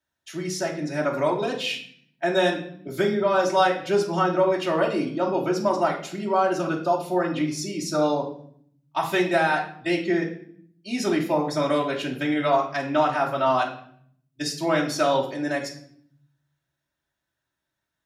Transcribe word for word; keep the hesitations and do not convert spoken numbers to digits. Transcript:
three seconds ahead of Roglic. And then Vingegaard is like just behind Roglic already. Jumbo-Visma is like three riders of the top four in G C. So I think that they could easily focus on Roglic and Vingegaard and not have Van Aert destroy himself in the next